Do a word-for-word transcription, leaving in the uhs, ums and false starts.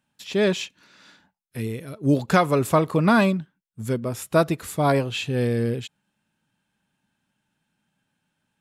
שש, הוא הורכב על פלקון תשע, ובסטטיק פייר ש...